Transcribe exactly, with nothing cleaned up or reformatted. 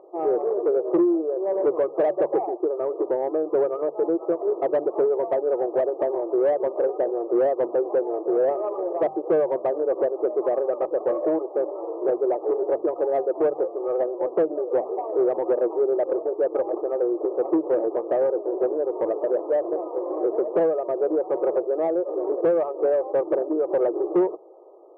de contratos que se hicieron a último momento, bueno, no es el hecho. Acá han despedido compañeros con cuarenta años de antigüedad, con treinta años de antigüedad, con veinte años de antigüedad, casi todos compañeros que han hecho su carrera en base a concursos. Desde la Administración General de Puertos es un organismo técnico, digamos que requiere la presencia de profesionales de distintos tipos, de contadores, ingenieros, por las tareas que hacen. Toda la mayoría son profesionales y todos han quedado sorprendidos por la actitud.